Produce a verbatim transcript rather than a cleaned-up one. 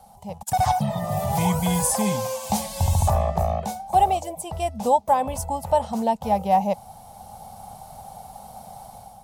BBC. Khurram agency के दो primary schools पर हमला किया गया है।